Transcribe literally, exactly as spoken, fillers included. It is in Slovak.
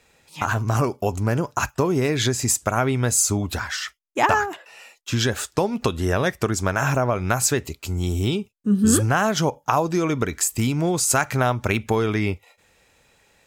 a malú odmenu a to je, že si spravíme súťaž. Ja. Tak. Čiže v tomto diele, ktorý sme nahrávali na svete knihy, mm-hmm. z nášho Audiolibrix týmu sa k nám pripojili